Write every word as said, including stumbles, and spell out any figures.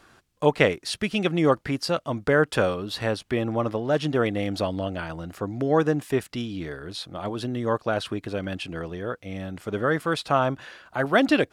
Okay, speaking of New York pizza, Umberto's has been one of the legendary names on Long Island for more than fifty years. I was in New York last week, as I mentioned earlier, and for the very first time, I rented a